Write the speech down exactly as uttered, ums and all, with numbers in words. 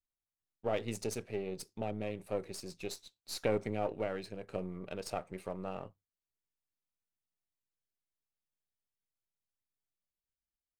right, he's disappeared. My main focus is just scoping out where he's going to come and attack me from now.